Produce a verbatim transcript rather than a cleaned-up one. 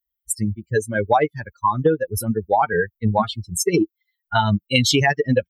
because my wife had a condo that was underwater in Washington State. Um, and she had to end up